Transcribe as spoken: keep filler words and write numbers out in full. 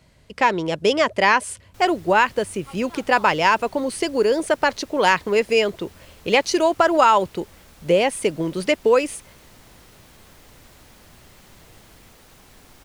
E caminha bem atrás era o guarda civil que trabalhava como segurança particular no evento. Ele atirou para o alto. Dez segundos depois,